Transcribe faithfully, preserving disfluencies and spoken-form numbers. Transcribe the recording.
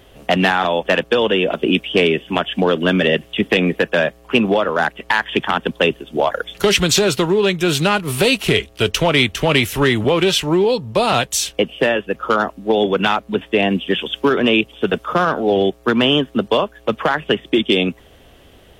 And now that ability of the E P A is much more limited to things that the Clean Water Act actually contemplates as waters. Cushman says the ruling does not vacate the twenty twenty-three WOTUS rule, but it says the current rule would not withstand judicial scrutiny. So the current rule remains in the book, but practically speaking,